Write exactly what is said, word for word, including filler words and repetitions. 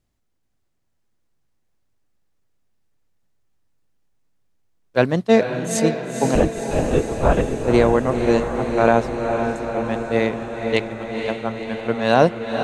Realmente sí, con el antecedente de tu padre, sería bueno que hablaras principalmente de que no tenía planes de enfermedad